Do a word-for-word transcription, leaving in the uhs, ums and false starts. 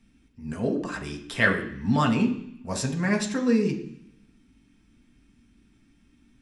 Nobody carried money. Wasn't masterly.